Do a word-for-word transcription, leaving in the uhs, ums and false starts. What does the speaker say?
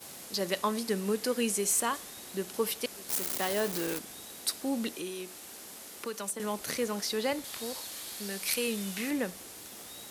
J'avais envie de m'autoriser ça, de profiter de cette période trouble et potentiellement très anxiogène pour me créer une bulle